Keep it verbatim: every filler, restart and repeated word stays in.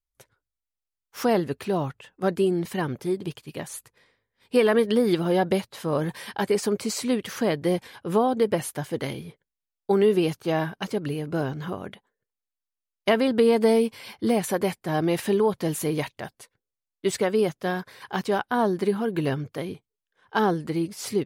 Självklart var din framtid viktigast. Hela mitt liv har jag bett för att det som till slut skedde var det bästa för dig. Och nu vet jag att jag blev bönhörd. Jag vill be dig läsa detta med förlåtelse i hjärtat. Du ska veta att jag aldrig har glömt dig, aldrig slutat